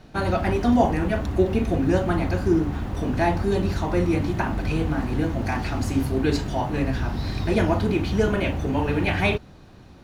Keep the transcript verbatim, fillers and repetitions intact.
อะไรก็อันนี้ต้องบอกเลยว่าเนี่ยกลุ่มที่ผมเลือกมาเนี่ยก็คือผมได้เพื่อนที่เขาไปเรียนที่ต่างประเทศมาในเรื่องของการทำซีฟู้ดโดยเฉพาะเลยนะครับและอย่างวัตถุดิบที่เลือกมาเนี่ยผมบอกเลยว่าเนี่ยให้